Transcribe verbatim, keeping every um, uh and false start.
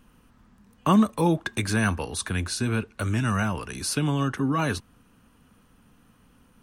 Unoaked examples can exhibit a minerality similar to Riesling.